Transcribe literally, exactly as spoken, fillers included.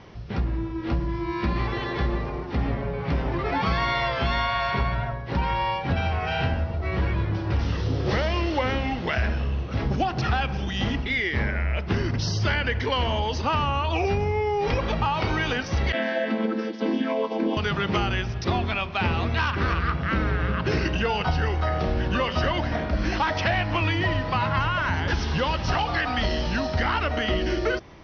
Santa Claus, huh? Ooh, I'm really scared. So you're the one everybody's talking about. You're joking. You're joking. I can't believe my eyes. You're joking me. You gotta be. This